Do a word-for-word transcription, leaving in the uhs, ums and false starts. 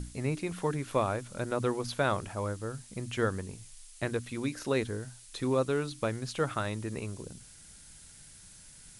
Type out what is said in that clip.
In eighteen forty-five, another was found, however, in Germany, and a few weeks later, two others by Mister Hind in England.